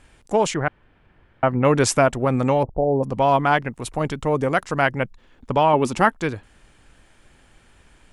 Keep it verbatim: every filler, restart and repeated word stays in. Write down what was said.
Of course, you have noticed that when the north pole of the bar magnet was pointed toward the electromagnet, the bar was attracted.